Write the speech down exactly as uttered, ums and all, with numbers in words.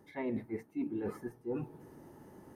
trained vestibular system